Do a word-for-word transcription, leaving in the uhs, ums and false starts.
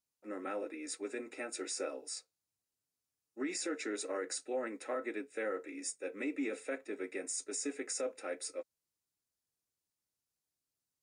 abnormalities within cancer cells. Researchers are exploring targeted therapies that may be effective against specific subtypes of